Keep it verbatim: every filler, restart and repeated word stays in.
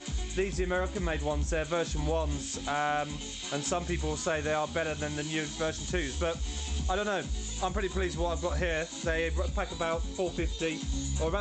These the American-made ones, they're version ones, um, and some people will say they are better than the new version twos, but I don't know. I'm pretty pleased with what I've got here. They pack about four fifty, or about